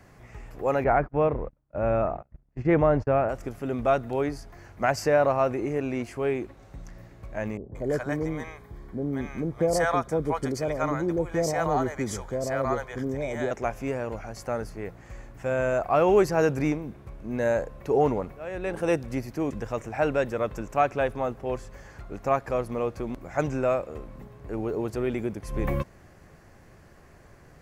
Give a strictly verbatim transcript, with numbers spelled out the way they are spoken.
وانا قاعد اكبر آه في شيء ما انساه، اذكر فيلم باد بويز مع السياره هذه هي اللي شوي يعني خلتني من من من سيارات البروجكت اللي كانوا عندي. ابوي سياره انا ابي اسوقها، سياره انا بيختني ابي اطلع فيها اروح استانس فيها. ف اي اولويز هاد دريم تو اون ون. لين خذيت جي تي اثنين دخلت الحلبه، جربت التراك لايف مال بورش والتراك كارز مالتهم، الحمد لله it was a really good experience.